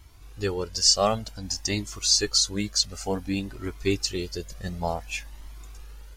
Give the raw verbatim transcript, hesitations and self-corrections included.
They were disarmed and detained for six weeks before being repatriated in March.